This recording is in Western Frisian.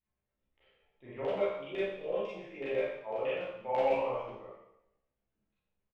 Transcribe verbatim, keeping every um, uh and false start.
De jonge iet oantsyn fearre allinnich bôle en sûker.